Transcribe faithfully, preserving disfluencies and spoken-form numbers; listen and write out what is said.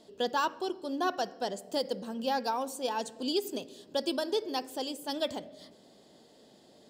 प्रतापपुर कुंदा पथ पर स्थित भंगिया गांव से आज पुलिस ने प्रतिबंधित नक्सली संगठन